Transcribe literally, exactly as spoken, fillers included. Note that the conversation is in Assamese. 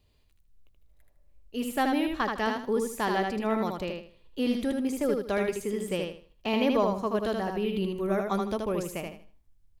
ইছামিৰ ফাতাহ উছ ছালাতিনৰ মতে ইলটুটমিছে উত্তৰ দিছিল যে এনে বংশগত দাবীৰ দিনবোৰৰ অন্ত পৰিছে।